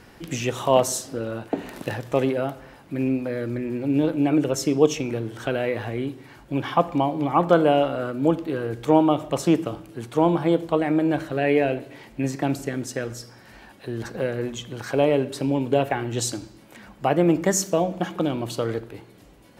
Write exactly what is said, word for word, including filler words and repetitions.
بيجي خاص بهالطريقه من من نعمل غسيل واتشنج للخلايا هي ونحطمها ونعرضها لتروما بسيطه. التروما هي بتطلع منها خلايا نيزيكام ستيم سيلز، الخلايا اللي بسموها المدافعه عن الجسم، وبعدين بنكثفها ونحقنها بمفصل الركبه.